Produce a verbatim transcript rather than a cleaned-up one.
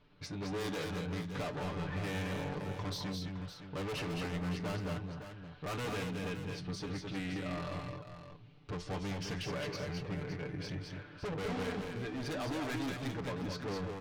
It's in the way that the makeup or the hair or the costume, whatever she was wearing was done, rather than, than specifically uh, performing sexual acts or anything like that, you see. So where, where, you say, are we ready to think about this girl?